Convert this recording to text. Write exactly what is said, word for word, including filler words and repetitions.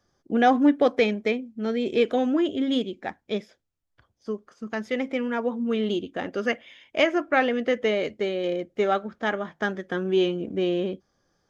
Una voz muy potente, no di- eh, como muy lírica, eso. Sus, sus canciones tienen una voz muy lírica. Entonces, eso probablemente te, te, te va a gustar bastante también